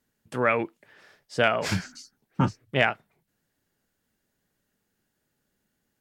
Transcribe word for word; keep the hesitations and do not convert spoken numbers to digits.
throat. So, yeah.